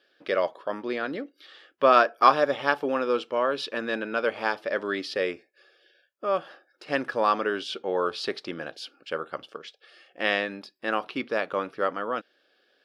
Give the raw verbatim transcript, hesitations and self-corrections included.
get all crumbly on you. But I'll have a half of one of those bars and then another half every, say, oh, ten kilometers or sixty minutes, whichever comes first. And, and I'll keep that going throughout my run.